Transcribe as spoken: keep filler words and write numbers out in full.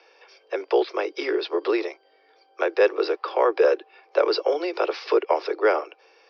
and both my ears were bleeding. My bed was a car bed that was only about a foot off the ground.